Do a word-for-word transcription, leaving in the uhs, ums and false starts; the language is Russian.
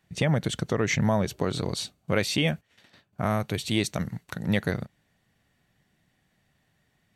темой, то есть которая очень мало использовалась в России. То есть есть там некая